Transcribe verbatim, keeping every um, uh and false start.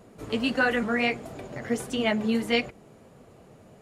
If you go to Maria Christina Music